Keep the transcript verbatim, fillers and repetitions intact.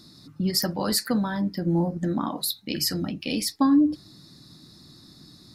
Use a voice command to move the mouse based on my gaze point.